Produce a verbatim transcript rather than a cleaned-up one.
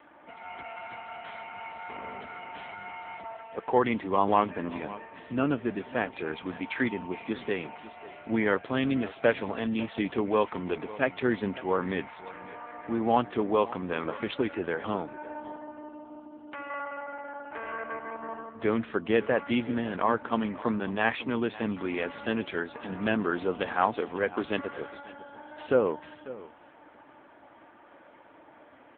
According to Al-Aghdaniya, none of the defectors would be treated with disdain. We are planning a special N E C to welcome the defectors into our midst. We want to welcome them officially to their home. Don't forget that these men are coming from the National Assembly as senators and members of the House of Representatives. So,